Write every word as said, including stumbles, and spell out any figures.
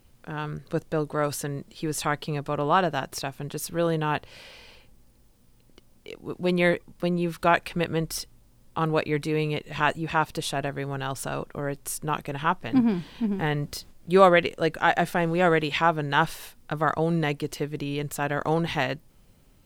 um, with Bill Gross, and he was talking about a lot of that stuff, and just really not when you're when you've got commitment on what you're doing, it ha- you have to shut everyone else out, or it's not going to happen. Mm-hmm, mm-hmm. And you already like I, I find we already have enough of our own negativity inside our own head